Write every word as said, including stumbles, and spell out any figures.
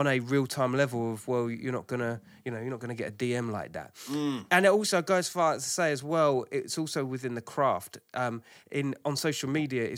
on a real-time level of, well, you're not going to, you know, you're not going to get a D M like that. Mm. And it also goes far to say as well, it's also within the craft. Um, in on social media, it's